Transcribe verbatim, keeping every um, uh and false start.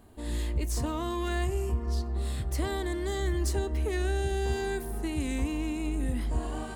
It's always turning into pure